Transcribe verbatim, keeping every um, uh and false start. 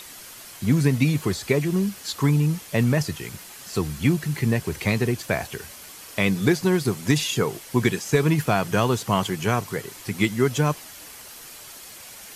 Use Indeed for scheduling, screening, and messaging so you can connect with candidates faster. And listeners of this show will get a seventy-five dollars sponsored job credit to get your job